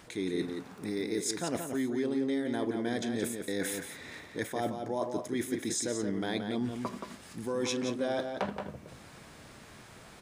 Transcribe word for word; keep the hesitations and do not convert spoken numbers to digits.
It's kind of freewheeling there, and I would imagine if if if I brought the three fifty-seven Magnum version of that,